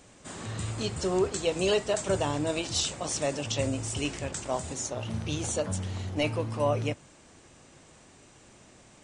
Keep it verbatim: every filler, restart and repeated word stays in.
I tu je Mileta Prodanović, osvedočeni slikar, profesor, pisac, neko ko je